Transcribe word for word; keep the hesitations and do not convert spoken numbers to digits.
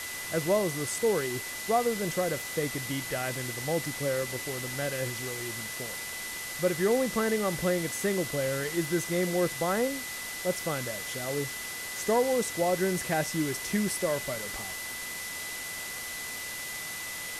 as well as the story, rather than try to fake a deep dive into the multiplayer before the meta has really even formed. But if you're only planning on playing it single player, is this game worth buying? Let's find out, shall we? Star Wars Squadrons casts you as two starfighter pilots.